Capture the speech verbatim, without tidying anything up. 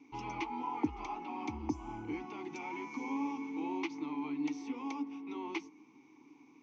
Мой подол, и так далеко, он снова несет, но